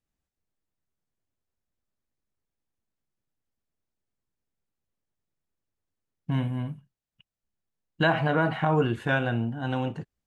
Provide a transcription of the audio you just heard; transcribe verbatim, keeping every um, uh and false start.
مم. لا احنا بقى نحاول فعلا انا وانت